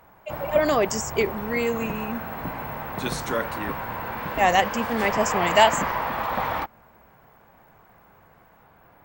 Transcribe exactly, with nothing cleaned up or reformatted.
I don't know, it just, it really... just struck you. Yeah, that deepened my testimony. That's...